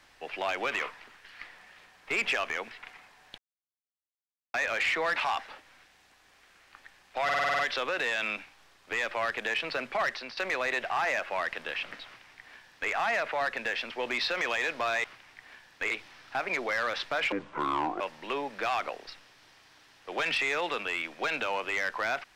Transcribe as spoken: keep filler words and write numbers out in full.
will fly with you. Each of you a short hop. Parts of it in V F R conditions and parts in simulated I F R conditions. The I F R conditions will be simulated by the having you wear a special pair of blue goggles. The windshield and the window of the aircraft